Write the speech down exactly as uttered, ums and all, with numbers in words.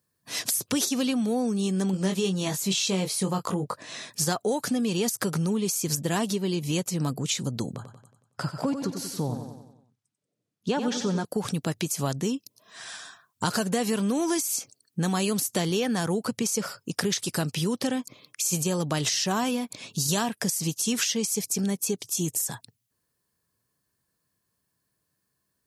Вспыхивали молнии на мгновение, освещая все вокруг. За окнами резко гнулись и вздрагивали ветви могучего дуба. Какой тут сон! Я вышла на кухню попить воды, а когда вернулась, на моем столе, на рукописях и крышке компьютера сидела большая, ярко светившаяся в темноте птица.